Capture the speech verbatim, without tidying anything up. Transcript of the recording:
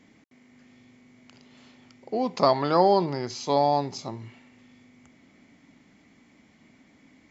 утомленные солнцем